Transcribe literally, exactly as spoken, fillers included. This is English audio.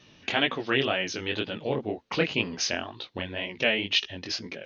Mechanical relays emitted an audible clicking sound when they engaged and disengaged.